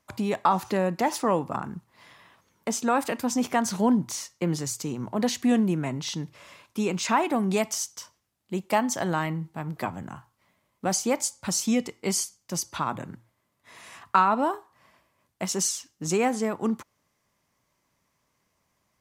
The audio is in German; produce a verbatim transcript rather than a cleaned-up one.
die auf der Death Row waren. Es läuft etwas nicht ganz rund im System und das spüren die Menschen. Die Entscheidung jetzt liegt ganz allein beim Governor. Was jetzt passiert, ist das Pardon. Aber es ist sehr, sehr unpolitisch.